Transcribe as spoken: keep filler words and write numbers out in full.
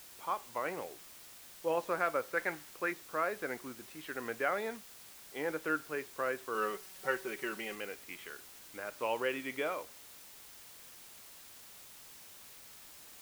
Pop Vinyls. We'll also have a second place prize that includes a t-shirt and medallion, and a third place prize for a Pirates of the Caribbean Minute t-shirt. And that's all ready to go.